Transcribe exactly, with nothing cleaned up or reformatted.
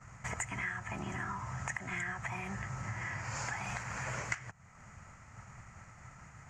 If it's gonna happen, you know, it's gonna happen. But